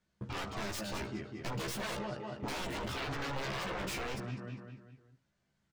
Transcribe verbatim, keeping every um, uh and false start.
Podcast like you. And guess what? I didn't